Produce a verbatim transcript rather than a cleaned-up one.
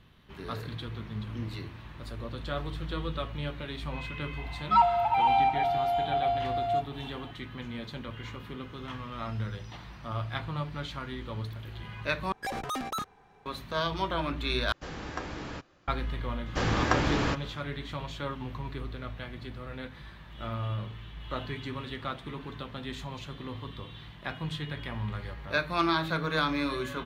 আজকে চোদ্দ দিন যাবত। জি আচ্ছা, গত চার বছর যাবত আপনি আপনার এই সমস্যাটায় ভুগছেন এবং ডিপিআরসি হসপিটালে আপনি গত চোদ্দ দিন যাবত ট্রিটমেন্ট নিয়েছেন ডক্টর শফিউল্লাহ প্রধান আন্ডারে। এখন আপনার শারীরিক অবস্থাটা কি? এখন অবস্থা মোটামুটি আগের থেকে অনেক ভালো। আপনার যে ধরনের শারীরিক সমস্যার মুখোমুখি হতেন, আপনি আগে যে ধরনের প্রাথমিক জীবনে যে কাজগুলো করতে আপনার যে সমস্যাগুলো হতো, এখন সেটা কেমন লাগে আপনার? এখন আশা করি আমি ওইসব